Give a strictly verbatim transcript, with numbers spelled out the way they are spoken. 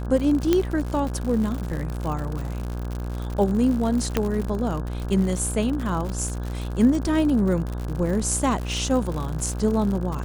But indeed her thoughts were not very far away. Only one story below, in this same house, in the dining room where sat Chauvelin still on the watch,